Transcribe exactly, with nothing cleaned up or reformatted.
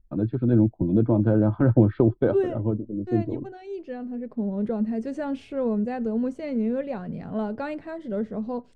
的就是那种恐龙的状态，然后让我受不了，然后就不能对，你不能一直让它是恐龙状态。就像是我们家德牧现在已经有两年了，刚一开始的时候